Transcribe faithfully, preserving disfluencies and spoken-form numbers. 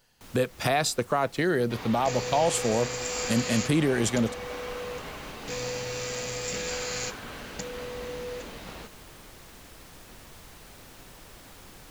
that pass the criteria that the Bible calls for, and, and Peter is going to.